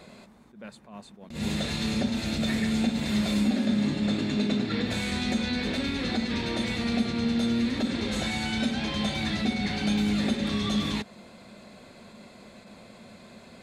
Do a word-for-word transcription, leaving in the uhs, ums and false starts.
the best possible.